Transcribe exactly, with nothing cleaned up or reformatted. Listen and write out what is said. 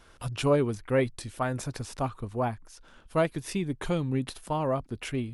Our joy was great to find such a stock of wax, for I could see the comb reached far up the tree,